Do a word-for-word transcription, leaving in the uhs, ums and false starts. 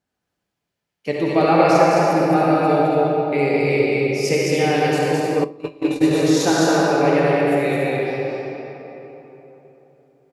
Que tu palabra sea confirmada con eh, señales, con prodigios, Señor Santo, que vayan a